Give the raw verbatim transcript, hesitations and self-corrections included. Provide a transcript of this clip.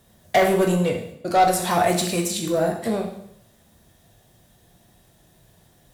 everybody knew, regardless of how educated you were. Mm.